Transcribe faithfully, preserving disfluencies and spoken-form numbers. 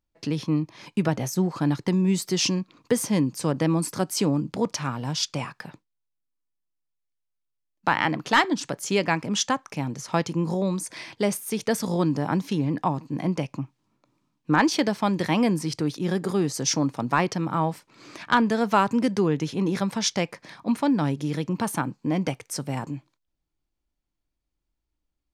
über der Suche nach dem Mystischen bis hin zur Demonstration brutaler Stärke. Bei einem kleinen Spaziergang im Stadtkern des heutigen Roms lässt sich das Runde an vielen Orten entdecken. Manche davon drängen sich durch ihre Größe schon von weitem auf, andere warten geduldig in ihrem Versteck, um von neugierigen Passanten entdeckt zu werden.